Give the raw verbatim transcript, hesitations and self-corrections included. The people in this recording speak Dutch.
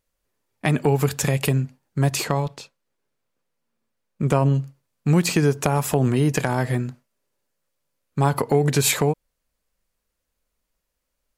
en overtrekken met goud. Dan moet je de tafel meedragen. Maak ook de schoot